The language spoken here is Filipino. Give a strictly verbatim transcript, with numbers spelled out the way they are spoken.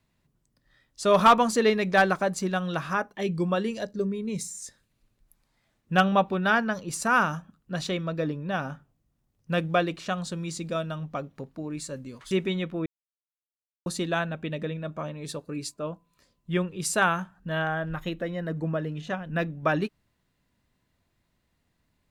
So habang sila'y naglalakad, silang lahat ay gumaling at luminis. Nang mapuna ng isa na siya'y magaling na, nagbalik siyang sumisigaw ng pagpupuri sa Diyos. Isipin niyo po sila na pinagaling ng Panginoong Jesucristo. Yung isa na nakita niya na gumaling siya, nagbalik